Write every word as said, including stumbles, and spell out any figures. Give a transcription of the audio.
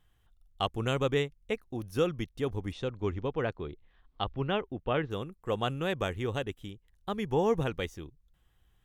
আপোনাৰ বাবে এক উজ্জ্বল বিত্তীয় ভৱিষ্যত গঢ়িব পৰাকৈ আপোনাৰ উপাৰ্জন ক্ৰমান্বয়ে বাঢ়ি অহা দেখি আমি বৰ ভাল পাইছোঁ!